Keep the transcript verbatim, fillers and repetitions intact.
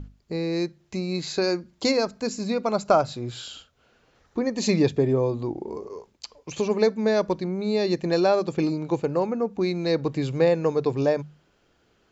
ε, τις, ε, και αυτές τις δύο επαναστάσεις που είναι της ίδιας περίοδου. Ωστόσο βλέπουμε από τη μία για την Ελλάδα το φιλελληνικό φαινόμενο που είναι εμποτισμένο με το βλέμμα